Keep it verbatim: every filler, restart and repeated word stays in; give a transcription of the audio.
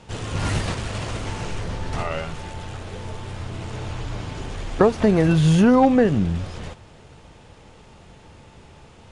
Alright. Bro, this thing is zooming.